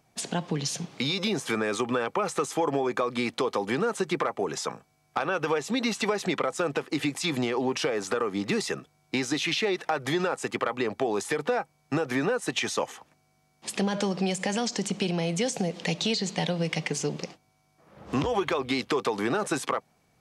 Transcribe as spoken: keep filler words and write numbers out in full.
С прополисом. Единственная зубная паста с формулой Colgate Total двенадцать и прополисом. Она до восьмидесяти восьми процентов эффективнее улучшает здоровье десен и защищает от двенадцати проблем полости рта на двенадцать часов. Стоматолог мне сказал, что теперь мои десны такие же здоровые, как и зубы. Новый Colgate Total двенадцать с прополисом.